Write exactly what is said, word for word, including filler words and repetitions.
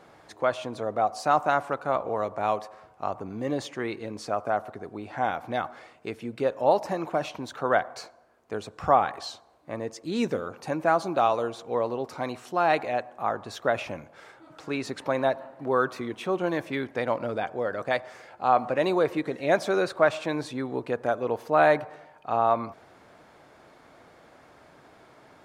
These questions are about South Africa or about uh, the ministry in South Africa that we have. Now, if you get all ten questions correct, there's a prize, and it's either ten thousand dollars or a little tiny flag at our discretion. Please explain that word to your children if you they don't know that word, okay? Um, but anyway, if you can answer those questions, you will get that little flag. Um,